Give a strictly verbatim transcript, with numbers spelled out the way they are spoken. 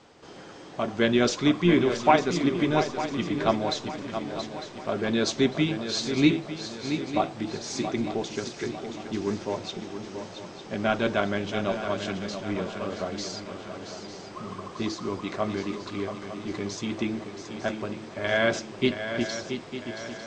But when you are sleepy, you to fight the sleepiness, you become more sleepy. But when you are sleepy, sleep, sleep, but with the sitting posture straight, you won't fall asleep. Another dimension of consciousness will arise. This will become very clear. You can see things happen as it is.